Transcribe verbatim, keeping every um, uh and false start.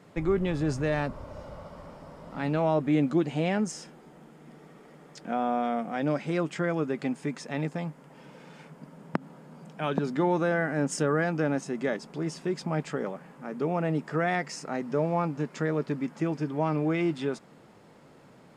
The good news is that I know I'll be in good hands. Uh, I know Hail Trailer, they can fix anything. I'll just go there and surrender and I say, guys, please fix my trailer. I don't want any cracks. I don't want the trailer to be tilted one way. Just